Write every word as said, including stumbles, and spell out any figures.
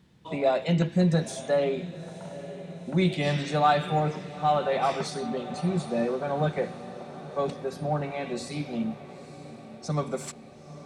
The uh, Independence Day weekend, the July fourth holiday obviously being Tuesday, we're going to look at both this morning and this evening some of the